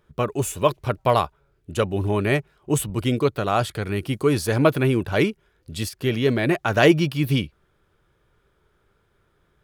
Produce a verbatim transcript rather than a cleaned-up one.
پر اس وقت پھٹ پڑا جب انہوں نے اس بکنگ کو تلاش کرنے کی کوئی زحمت نہیں اٹھائی جس کے لیے میں نے ادائیگی کی تھی۔